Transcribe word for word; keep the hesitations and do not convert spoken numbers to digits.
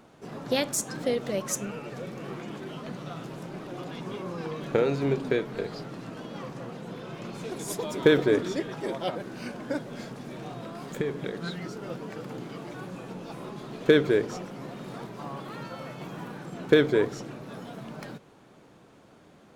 Jetzt Filmplexen. Hören Sie mit Filmplex. Filmplex. Filmplex. Filmplex. Filmplex.